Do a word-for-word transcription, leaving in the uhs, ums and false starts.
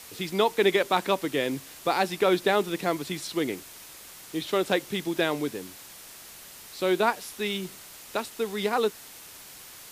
He's not going to get back up again, but as he goes down to the canvas, he's swinging. He's trying to take people down with him. So that's the, that's the reality.